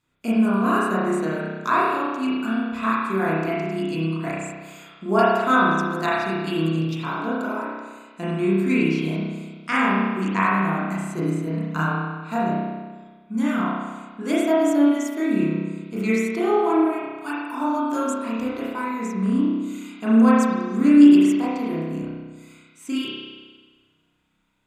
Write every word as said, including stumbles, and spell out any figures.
In the last episode, I helped you unpack your identity in Christ, what comes with actually being a child of God, a new creation, and we added on a citizen of heaven. Now, this episode is for you if you're still wondering what all of those identifiers mean and what's really expected of you. See,